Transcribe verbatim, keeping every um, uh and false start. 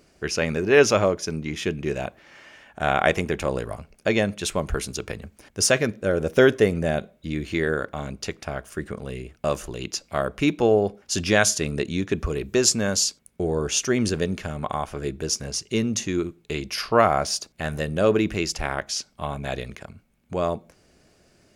for saying that it is a hoax and you shouldn't do that. Uh, I think they're totally wrong. Again, just one person's opinion. The second or the third thing that you hear on TikTok frequently of late are people suggesting that you could put a business or streams of income off of a business into a trust and then nobody pays tax on that income. Well,